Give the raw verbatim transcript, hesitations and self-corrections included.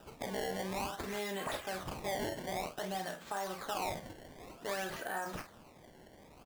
and then in the afternoon it starts to get more, and then at five o'clock there's um,